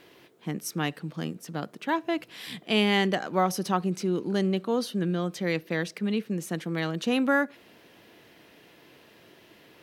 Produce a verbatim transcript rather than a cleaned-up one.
hence my complaints about the traffic. And we're also talking to Lynn Nichols from the Military Affairs Committee from the Central Maryland Chamber.